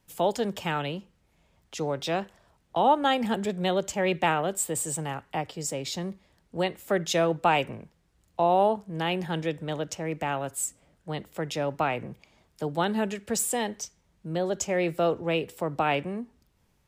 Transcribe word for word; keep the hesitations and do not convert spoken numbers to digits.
Fulton County, Georgia, all nine hundred military ballots, this is an accusation, went for Joe Biden. All nine hundred military ballots went for Joe Biden. The one hundred percent military vote rate for Biden